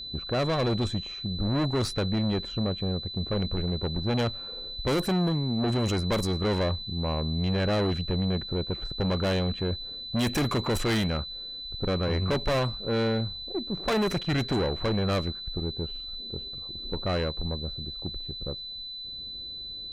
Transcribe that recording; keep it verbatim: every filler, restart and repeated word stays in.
już kawa, ale dosyć długo, stabilnie trzyma cię na takim fajnym poziomie pobudzenia. Poza tym mówią, że jest bardzo zdrowa, ma minerały, witaminy, które też wspomagają cię, nie tylko kofeina, która daje mm. kopa. No i to fajny taki rytuał, fajny nawyk, który też, też trochę uspokaja, pomaga sobie skupić się w pracy.